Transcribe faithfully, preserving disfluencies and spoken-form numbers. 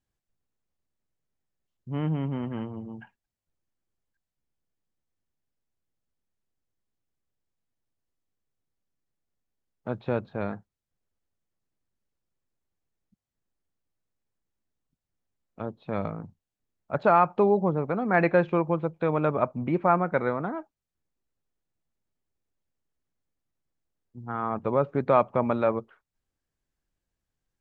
हम्म हम्म हम्म हम्म हम्म। अच्छा अच्छा। अच्छा अच्छा, आप तो वो खोल सकते हो ना, मेडिकल स्टोर खोल सकते हो, मतलब आप डी फार्मा कर रहे हो ना। हाँ तो बस फिर तो आपका मतलब।